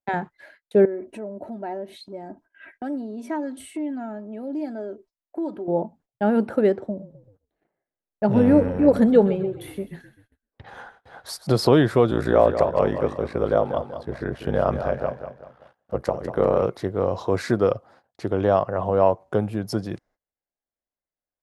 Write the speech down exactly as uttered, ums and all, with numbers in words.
就是这种空白的时间。然后你一下子去呢，你又练的过多，然后又特别痛，然后又、嗯、又很久没有去。就所以说就是要找到一个合适的量嘛，就是训练安排上要找一个这个合适的这个量，然后要根据自己